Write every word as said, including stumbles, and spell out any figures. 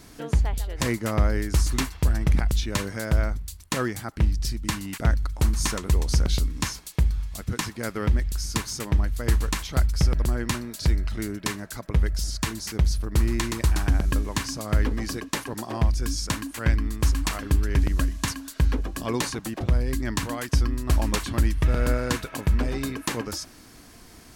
Hey guys, Luke Brancaccio here. Very happy to be back on Celador Sessions. I put together a mix of some of my favourite tracks at the moment, including a couple of exclusives from me and alongside music from artists and friends I really rate. I'll also be playing in Brighton on the twenty-third of May for the